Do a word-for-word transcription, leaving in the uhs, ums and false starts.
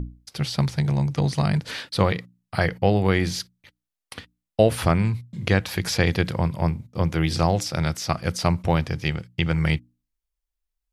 or something along those lines. So I, I always often get fixated on, on, on the results, and at some, at some point it even, even made